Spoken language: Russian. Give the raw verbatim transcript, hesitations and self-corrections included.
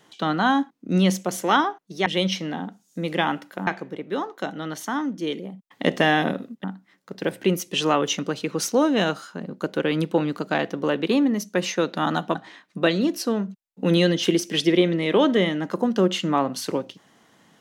что она не спасла. Я женщина-мигрантка, якобы ребенка, но на самом деле это... которая, в принципе, жила в очень плохих условиях, у которой, не помню, какая это была беременность по счету, она попала в больницу, у нее начались преждевременные роды на каком-то очень малом сроке.